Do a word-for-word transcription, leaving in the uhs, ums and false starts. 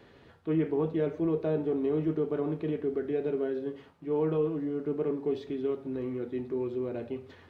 तो ये बहुत ही हेल्पफुल होता है। जो न्यू यूट्यूबर उनके लिए टू बड़ी, अदरवाइज जो ओल्ड यूट्यूबर उनको इसकी ज़रूरत नहीं होती इन टूल्स वगैरह की।